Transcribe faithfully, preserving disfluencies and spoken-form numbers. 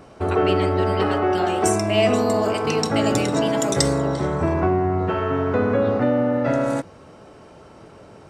Kape nandun lahat guys. Pero ito yung talaga yung pinaka